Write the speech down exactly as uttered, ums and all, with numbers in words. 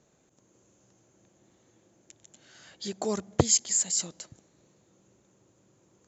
егор письки сосет